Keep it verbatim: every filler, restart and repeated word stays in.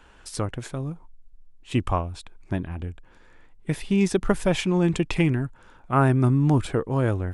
sort of fellow?" She paused, then added, "If he's a professional entertainer, I'm a motor oiler."